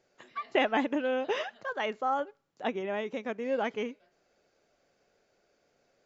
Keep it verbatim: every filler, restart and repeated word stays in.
Sam, I don't know. Cause I saw. Okay, never mind, you can continue talking.